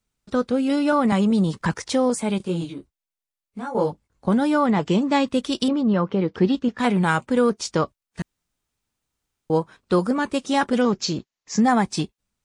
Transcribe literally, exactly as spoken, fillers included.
というような意味に拡張されている。なお、このような現代的意味におけるクリティカルなアプローチと、をドグマ的アプローチ、すなわち、